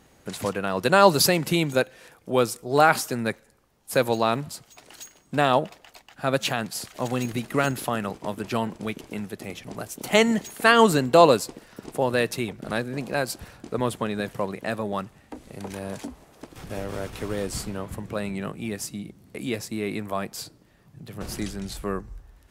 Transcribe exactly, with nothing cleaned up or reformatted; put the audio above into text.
for Denial. Denial, the same team that was last in the Several Lands, now have a chance of winning the grand final of the John Wick Invitational. That's ten thousand dollars for their team, and I think that's the most money they've probably ever won in their, their uh, careers, you know, from playing, you know, E S E, E S E A invites in different seasons for